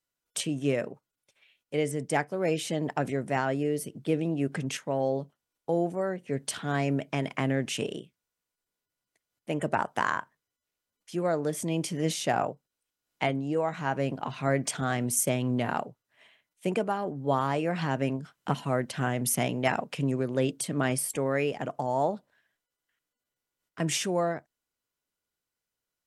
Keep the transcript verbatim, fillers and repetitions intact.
to you. It is a declaration of your values, giving you control over your time and energy. Think about that. If you are listening to this show and you are having a hard time saying no, think about why you're having a hard time saying no. Can you relate to my story at all? I'm sure